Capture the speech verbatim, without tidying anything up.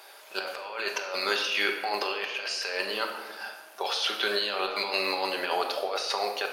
La parole est à Monsieur André Chassaigne pour soutenir l'amendement numéro trois cent quatre.